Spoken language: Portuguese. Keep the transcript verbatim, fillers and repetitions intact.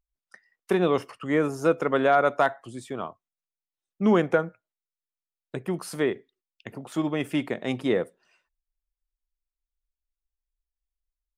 treinadores portugueses a trabalhar ataque posicional. No entanto, aquilo que se vê, aquilo que se vê do Benfica em Kiev,